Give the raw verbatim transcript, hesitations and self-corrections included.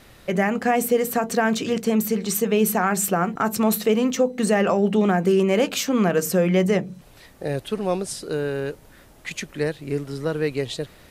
Eden Kayseri Satranç İl Temsilcisi Veysi Arslan, atmosferin çok güzel olduğuna değinerek şunları söyledi. E, turnuvamız e, küçükler, yıldızlar ve gençler